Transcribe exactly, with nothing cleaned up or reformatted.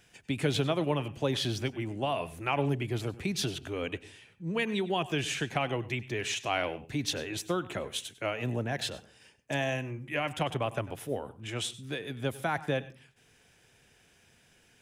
Because another one of the places that we love, not only because their pizza's good, when you want this Chicago deep dish style pizza, is Third Coast uh, in Lenexa. And you know, I've talked about them before. Just the, the fact that